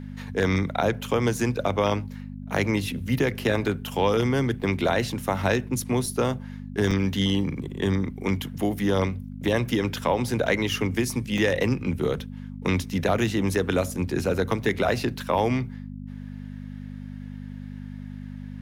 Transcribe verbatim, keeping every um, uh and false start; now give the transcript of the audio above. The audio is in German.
Ähm, Albträume sind aber eigentlich wiederkehrende Träume mit einem gleichen Verhaltensmuster, ähm, die, ähm, und wo wir, während wir im Traum sind, eigentlich schon wissen, wie der enden wird. Und die dadurch eben sehr belastend ist. Also da kommt der gleiche Traum